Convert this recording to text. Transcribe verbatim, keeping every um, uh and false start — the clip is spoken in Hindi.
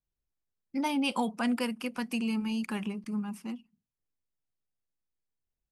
नहीं नहीं, ओपन करके पतीले में ही कर लेती हूँ मैं फिर।